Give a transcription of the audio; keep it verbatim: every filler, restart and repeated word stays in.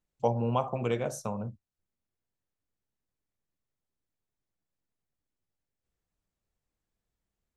formam uma congregação, né?